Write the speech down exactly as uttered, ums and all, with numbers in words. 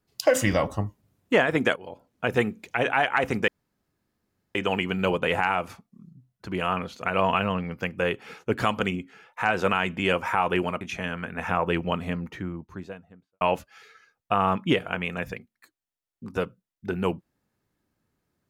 Hopefully that'll come. Yeah, I think that will. I think I, I, I think they they don't even know what they have. To be honest, I don't. I don't even think they the company has an idea of how they want to pitch him and how they want him to present himself. Um, yeah, I mean, I think the the no